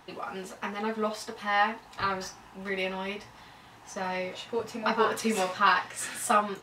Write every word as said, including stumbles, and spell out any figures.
ones, and then I've lost a pair and I was really annoyed. So she bought two more I packs. bought two more packs. Some